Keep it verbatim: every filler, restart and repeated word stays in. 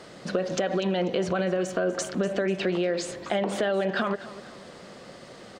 with Deb Leanman is one of those folks with thirty-three years. And so in conversation